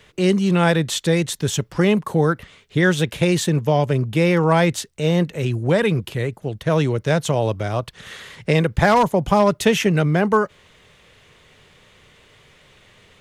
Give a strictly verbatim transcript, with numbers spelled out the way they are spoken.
In the United States, the Supreme Court hears a case involving gay rights and a wedding cake. We'll tell you what that's all about. And a powerful politician, a member